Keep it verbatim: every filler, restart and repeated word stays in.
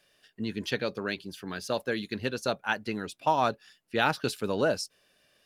and you can check out the rankings for myself there. You can hit us up at Dingers Pod if you ask us for the list.